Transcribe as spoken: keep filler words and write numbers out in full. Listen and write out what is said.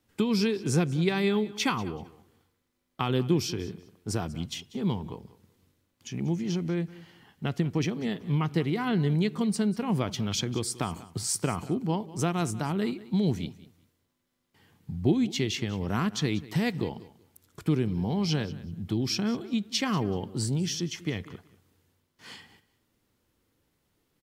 którzy zabijają ciało, ale duszy zabić nie mogą. Czyli mówi, żeby na tym poziomie materialnym nie koncentrować naszego strachu, bo zaraz dalej mówi: bójcie się raczej tego, który może duszę i ciało zniszczyć w piekle.